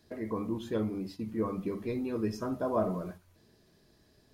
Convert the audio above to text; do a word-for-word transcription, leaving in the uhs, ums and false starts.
que conduce al municipio antioqueño de Santa Bárbara.